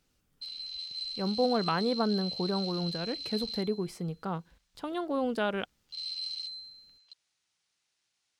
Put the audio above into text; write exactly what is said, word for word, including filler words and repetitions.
연봉을 많이 받는 고령 고용자를 계속 데리고 있으니까 청년 고용자를